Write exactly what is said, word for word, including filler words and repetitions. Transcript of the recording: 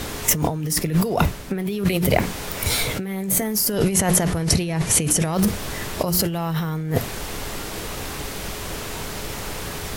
liksom, om det skulle gå. Men det gjorde inte det. Men sen så, vi satt så här på en tre sitsrad och så la han